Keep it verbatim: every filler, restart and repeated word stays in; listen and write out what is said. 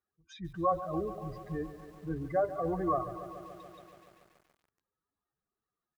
situat a un coster dedicat a l'olivar.